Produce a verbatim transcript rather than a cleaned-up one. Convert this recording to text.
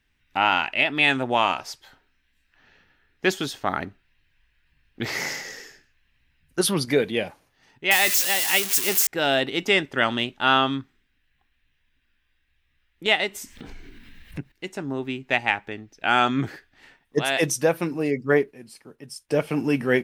Uh, Ant-Man and the Wasp. This was fine. This was good, yeah. Yeah, it's it's it's good. It didn't thrill me. Um, yeah, it's it's a movie that happened. Um, it's but... it's definitely a great. It's it's definitely great